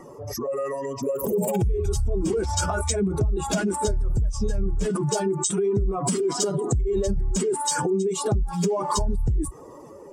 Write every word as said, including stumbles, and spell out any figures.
Von Wish, als käme dann nicht deine Feld der Fashion, mit der du deine Tränen erwischst, da du elend bist und nicht an Dior kommst, ist